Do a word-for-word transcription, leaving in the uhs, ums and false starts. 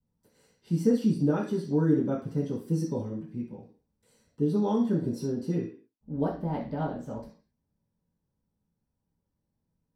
She says she's not just worried about potential physical harm to people. There's a long-term concern, too. What that does, ultimately.